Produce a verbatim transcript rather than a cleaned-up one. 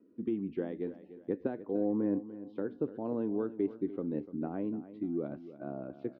baby dragons, gets that going, man. Starts the funneling work basically from this nine to uh, uh, six